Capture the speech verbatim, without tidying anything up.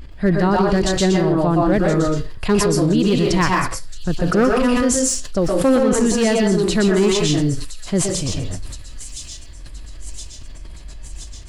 Her doughty Dutch General von Brederode counsels immediate attack, but the girl Countess, though full of enthusiasm and determination, hesitated.